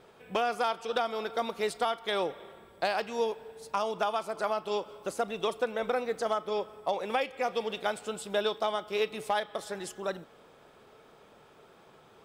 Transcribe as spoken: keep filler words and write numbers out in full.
ॿ हज़ार चोॾहं में उन कम खे स्टार्ट कयो ऐं अॼु उहो आउं दावा सां चवां थो त सभिनी दोस्तनि मेंबरनि खे चवां थो ऐं इनवाइट कयां थो मुंहिंजी कॉन्स्टिट्यूंसी में हलियो तव्हांखे एटी फाइव परसेंट स्कूल अॼु